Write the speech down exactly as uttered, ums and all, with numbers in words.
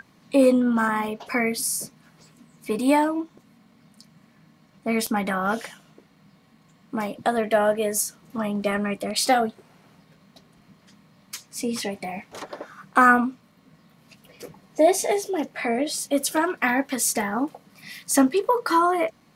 In my purse video, there's my dog. My other dog is laying down right there. Stowie. See, he's right there. Um, this is my purse. It's from Aeropostale. Some people call it